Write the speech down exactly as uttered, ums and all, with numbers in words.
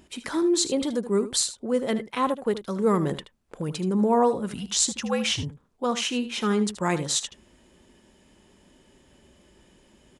She comes into the groups with an adequate allurement, pointing the moral of each situation while she shines brightest.